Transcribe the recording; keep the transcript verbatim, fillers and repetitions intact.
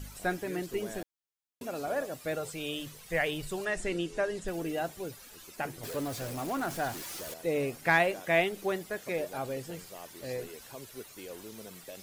constantemente inseguridad para la verga, pero si te hizo una escenita de inseguridad, pues tampoco no seas mamona, o sea, eh, cae, cae en cuenta que a veces eh,